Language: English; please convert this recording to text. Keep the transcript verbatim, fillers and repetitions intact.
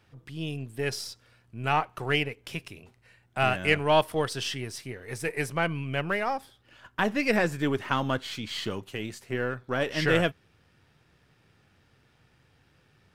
being this not great at kicking uh, yeah. in Raw Force as she is here. Is it, is my memory off? I think it has to do with how much she showcased here, right? And sure. they have